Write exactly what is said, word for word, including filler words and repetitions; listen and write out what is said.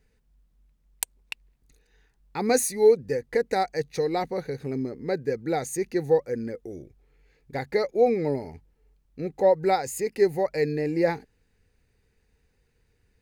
Ame siwo de keta etsɔ la ƒe xexlẽme mede blaasiekɛ-vɔ-ene o, gake woŋlɔ ŋkɔ blaasiekɛ-vɔ-enelia.